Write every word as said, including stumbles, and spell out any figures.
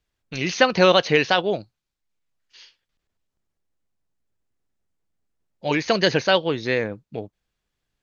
일상 대화가 제일 싸고, 어, 일상 대화 제일 싸고, 이제, 뭐,